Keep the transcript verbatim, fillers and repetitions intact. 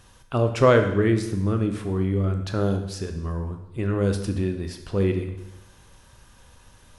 I'll try to raise the money for you on time, said Merwin, interested in his plating.